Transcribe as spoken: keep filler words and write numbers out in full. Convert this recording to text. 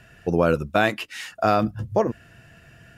all the way to the bank. Um, bottom